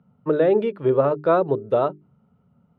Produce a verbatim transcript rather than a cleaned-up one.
समलैंगिक विवाह का मुद्दा